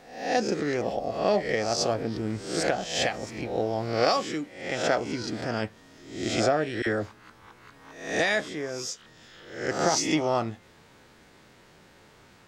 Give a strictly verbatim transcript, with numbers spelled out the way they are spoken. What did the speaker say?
That's a three hole. Okay, that's what I've been doing. Just gotta chat with people along the way. Oh shoot, can't chat with you two, can I? She's already here. There she is. Crusty one.